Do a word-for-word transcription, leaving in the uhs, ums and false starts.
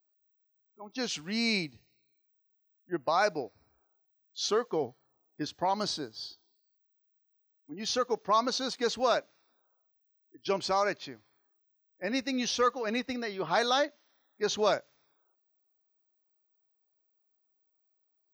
Don't just read your Bible. Circle His promises. When you circle promises, guess what? It jumps out at you. Anything you circle, anything that you highlight, guess what?